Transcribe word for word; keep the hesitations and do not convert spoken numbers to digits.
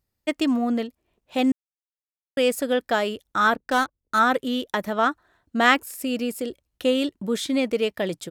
രണ്ടായിരത്തിമൂന്നിൽ Henry റേസുകൾക്കായി ആർക്കാ RE അഥവാ max സീരീസിൽ കെയ്ൽ ബുഷിനെതിരെ കളിച്ചു.